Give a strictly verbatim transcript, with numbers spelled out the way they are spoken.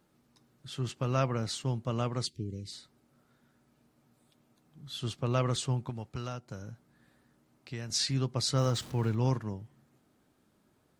Sus palabras son palabras puras. Sus palabras son como plata que han sido pasadas por el horno